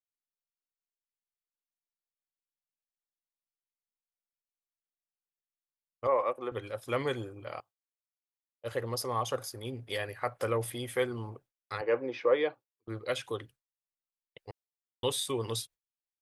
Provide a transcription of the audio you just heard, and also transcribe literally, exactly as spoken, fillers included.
اه اغلب الافلام ال- اخر مثلا عشر سنين، يعني حتى لو في فيلم عجبني شويه مبيبقاش كله، نص ونص.